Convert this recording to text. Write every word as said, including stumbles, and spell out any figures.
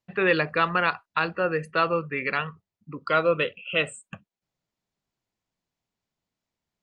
Presidente de la Cámara Alta de Estado del Gran Ducado de Hesse.